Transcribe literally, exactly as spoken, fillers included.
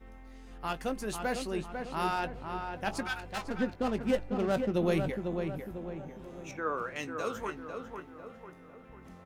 Uh, Clemson especially, uh, uh, that's about that's what it's going to get for the rest of the way here. Sure, and those were those were.